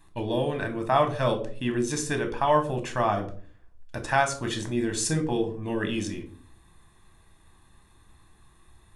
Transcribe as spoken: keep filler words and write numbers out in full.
Alone and without help, he resisted a powerful tribe, a task which is neither simple nor easy.